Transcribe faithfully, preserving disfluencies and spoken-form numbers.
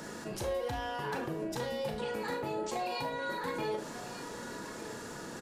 amince ya amince